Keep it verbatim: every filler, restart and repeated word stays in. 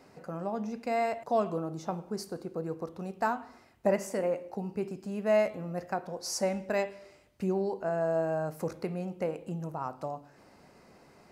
tecnologiche colgono, diciamo, questo tipo di opportunità per essere competitive in un mercato sempre più eh, fortemente innovato.